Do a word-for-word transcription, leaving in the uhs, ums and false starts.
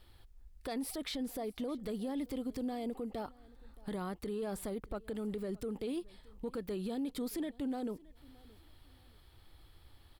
Construction సైట్లో దయ్యాలు తిరుగుతున్నాయనుకుంటా. రాత్రి ఆ సైట్ పక్క నుండి వెళ్తుంటే ఒక దయ్యాన్ని చూసినట్టున్నాను.